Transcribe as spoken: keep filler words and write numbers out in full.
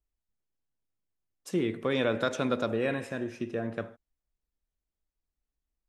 Sì, poi in realtà ci è andata bene, siamo riusciti anche a